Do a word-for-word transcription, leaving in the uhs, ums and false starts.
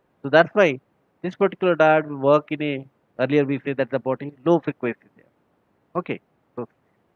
So that's why this particular diode will work in a, earlier we say that's about a low frequency there. Okay. So